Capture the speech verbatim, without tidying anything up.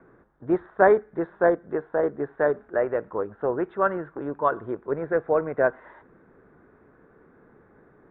this side, this side, this side, this side, like that going. So which one is you call hip? When you say four meter,